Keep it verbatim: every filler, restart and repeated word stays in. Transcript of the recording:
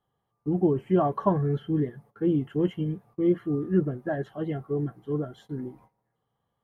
如果需要抗衡苏联，可以酌情恢复日本在朝鲜和满洲的势力。